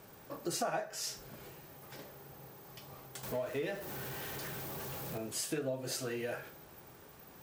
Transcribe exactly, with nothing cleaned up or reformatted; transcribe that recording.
up the sax right here, and still obviously uh,